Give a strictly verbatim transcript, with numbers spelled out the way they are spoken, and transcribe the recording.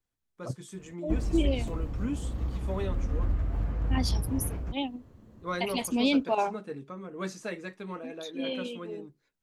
Parce que ceux du milieu, c'est ceux qui Ok. sont le plus et qui font rien, tu vois. Ah, j'avoue, c'est vrai, hein. Ouais, La non, classe franchement, sa moyenne, petite quoi. note, elle est pas mal. Ouais, c'est ça, exactement, la, la- la classe Ok. moyenne.